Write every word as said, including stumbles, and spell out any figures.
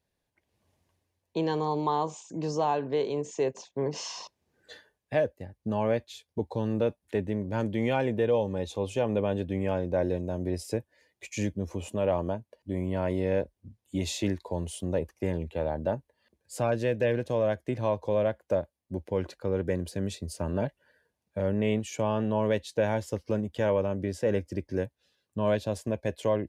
İnanılmaz güzel bir inisiyatifmiş. Evet, yani Norveç bu konuda dediğim gibi hem dünya lideri olmaya çalışıyor hem de bence dünya liderlerinden birisi. Küçücük nüfusuna rağmen dünyayı yeşil konusunda etkileyen ülkelerden. Sadece devlet olarak değil, halk olarak da bu politikaları benimsemiş insanlar. Örneğin şu an Norveç'te her satılan iki arabadan birisi elektrikli. Norveç aslında petrol